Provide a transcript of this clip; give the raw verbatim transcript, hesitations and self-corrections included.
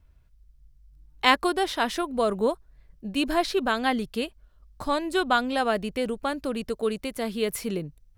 একদা শাসকবর্গ দ্বিভাষী বাঙ্গালীকে খঞ্জ বাংলাবাদীতে রূপান্তরিত করিতে চাহিয়াছিলেন।